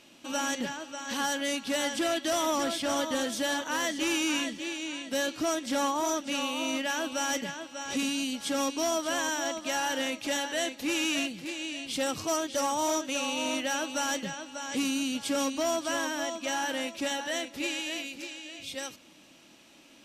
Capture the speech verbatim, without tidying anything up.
هر که جدا شد ز علی به کجا می رود هیچ و بود گر که به پیش خدا می رود هیچ و بود گر که به پیش